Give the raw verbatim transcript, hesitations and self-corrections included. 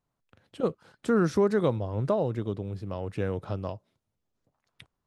就就是说这个盲道这个东西嘛，我之前有看到，